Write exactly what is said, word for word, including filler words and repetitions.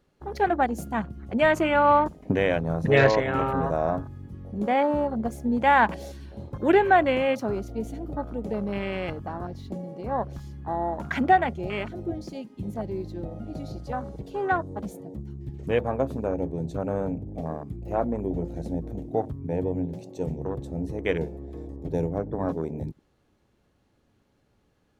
홍천호 바리스타. 안녕하세요. 네, 안녕하세요. 안녕하세요. 반갑습니다. 네, 반갑습니다. 오랜만에 저희 에스비에스 한국어 프로그램에 나와주셨는데요. 어, 간단하게 한 분씩 인사를 좀 해주시죠. 케일러 바리스타부터. 네, 반갑습니다, 여러분. 저는 어, 대한민국을 가슴에 품고 멜번을 기점으로 전 세계를 무대로 활동하고 있는